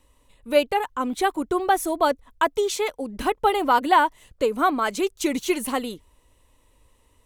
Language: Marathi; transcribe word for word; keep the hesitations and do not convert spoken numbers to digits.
वेटर आमच्या कुटुंबासोबत अतिशय उद्धटपणे वागला तेव्हा माझी चिडचीड झाली.